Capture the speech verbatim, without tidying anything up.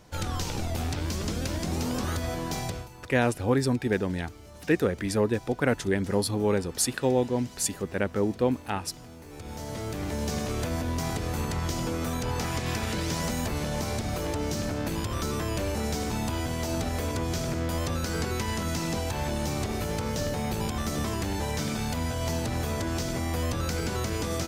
Podcast Horizonty vedomia. V tejto epizóde pokračujem v rozhovore so psychológom, psychoterapeutom a